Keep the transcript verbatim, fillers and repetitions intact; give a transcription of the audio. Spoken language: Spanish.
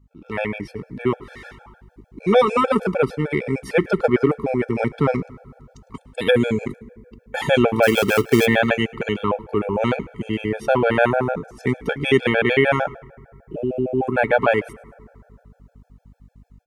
la emisión. Pero no, no la separación, en ciertos capítulos como que te muestran en, en los bailoteos que tenían ahí con los colobones, y esa banana siento que le agregan una capa extra.